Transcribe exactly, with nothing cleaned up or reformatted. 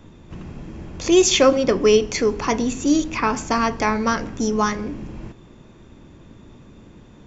Please show me the way to Pardesi Khalsa Dharmak Diwan.